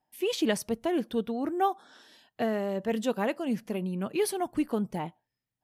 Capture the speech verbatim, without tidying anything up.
difficile aspettare il tuo turno eh, per giocare con il trenino. Io sono qui con te.